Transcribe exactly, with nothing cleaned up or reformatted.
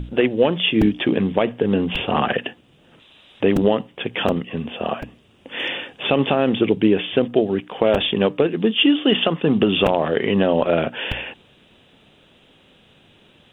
they want you to invite them inside. They want to come inside. Sometimes it'll be a simple request, you know, but it's usually something bizarre, you know, uh,